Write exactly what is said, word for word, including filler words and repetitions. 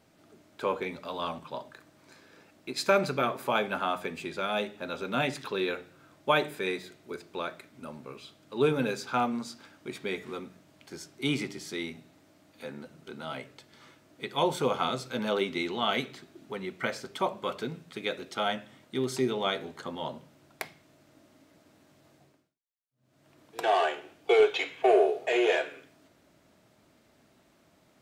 talking alarm clock. It stands about five and a half inches high and has a nice clear white face with black numbers. Luminous hands which make them easy to see in the night. It also has an L E D light. When you press the top button to get the time, you will see the light will come on. nine thirty-four a m